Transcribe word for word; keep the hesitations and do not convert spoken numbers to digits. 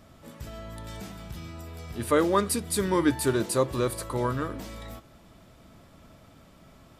If I wanted to move it to the top left corner,